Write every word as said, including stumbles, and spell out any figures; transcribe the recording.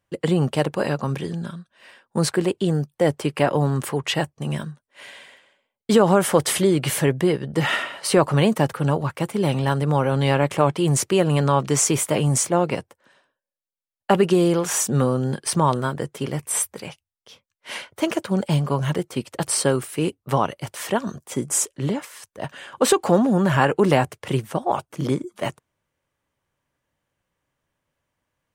rynkade på ögonbrynen. Hon skulle inte tycka om fortsättningen. Jag har fått flygförbud, så jag kommer inte att kunna åka till England imorgon och göra klart inspelningen av det sista inslaget. Abigails mun smalnade till ett streck. Tänk att hon en gång hade tyckt att Sophie var ett framtidslöfte. Och så kom hon här och lät privatlivet